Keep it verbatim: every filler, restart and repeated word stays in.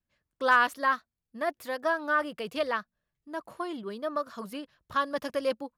ꯀ꯭ꯂꯥꯁꯂꯥ ꯅꯠꯇ꯭ꯔꯒ ꯉꯥꯒꯤ ꯀꯩꯊꯦꯜꯂꯥ? ꯅꯈꯣꯏ ꯂꯣꯏꯅꯃꯛ ꯍꯧꯖꯤꯛ ꯐꯥꯟ ꯃꯊꯛꯇ ꯂꯦꯞꯄꯨ!